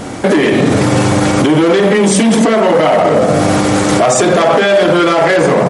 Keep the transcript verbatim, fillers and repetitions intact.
De donner une suite favorable à cet appel de la raison.